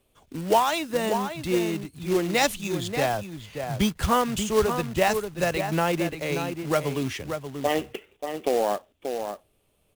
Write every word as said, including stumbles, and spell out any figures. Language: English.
Why then Why did then your nephew's, your nephew's death, death become, become sort of the death, sort of the that, death ignited that ignited a revolution? A revolution? Thank, thank for, for